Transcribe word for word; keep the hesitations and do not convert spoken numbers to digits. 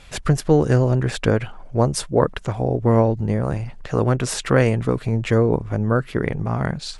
This principle ill understood once warped the whole world nearly, till it went astray invoking Jove and Mercury and Mars.